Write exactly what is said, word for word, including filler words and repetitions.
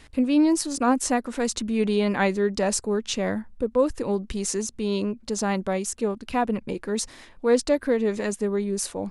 Convenience was not sacrificed to beauty in either desk or chair, but both the old pieces being designed by skilled cabinet makers were as decorative as they were useful.